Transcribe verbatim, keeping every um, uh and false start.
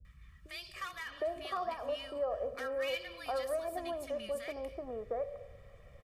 Think how that would Think feel how that if, would you feel if you are randomly, are just, randomly listening just listening to music.